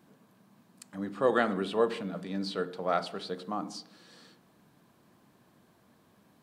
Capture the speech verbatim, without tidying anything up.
And we program the resorption of the insert to last for six months.